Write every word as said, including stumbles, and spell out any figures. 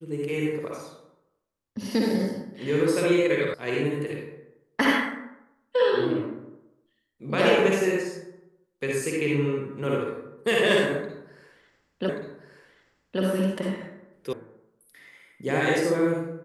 ¿De qué era capaz? Yo no sabía que era capaz, ahí me enteré. Ujú. Varias Ya, veces pensé que n- no lo era. lo, lo fuiste. Tú. Ya, eso, Gaby.